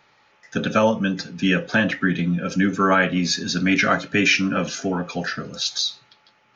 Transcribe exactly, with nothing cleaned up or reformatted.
The development via plant breeding of new varieties is a major occupation of floriculturists.